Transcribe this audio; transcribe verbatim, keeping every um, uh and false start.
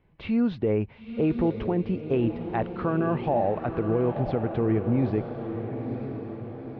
Tuesday, April twenty-eighth at Kerner Hall at the Royal Conservatory of Music.